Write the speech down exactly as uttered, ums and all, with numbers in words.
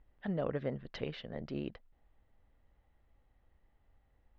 A note of invitation, indeed.